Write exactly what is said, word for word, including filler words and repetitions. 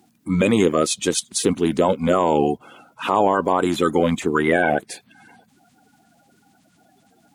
many of us just simply don't know how our bodies are going to react